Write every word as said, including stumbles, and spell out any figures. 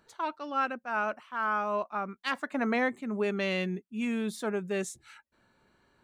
talk a lot about how um, African American women use sort of this